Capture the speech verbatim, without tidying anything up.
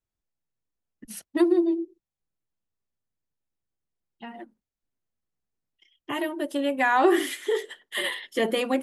Cara- Caramba, que legal. Já tem muita